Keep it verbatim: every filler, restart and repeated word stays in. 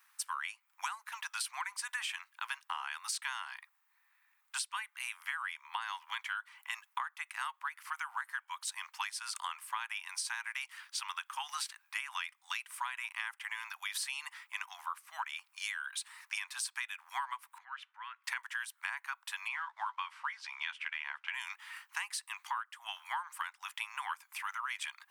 Marie, welcome to this morning's edition of An Eye on the Sky. Despite a very mild winter, an Arctic outbreak for the record books in places on Friday and Saturday, some of the coldest daylight late Friday afternoon that we've seen in over forty years. The anticipated warm-up, of course, brought temperatures back up to near or above freezing yesterday afternoon, thanks in part to a warm front lifting north through the region.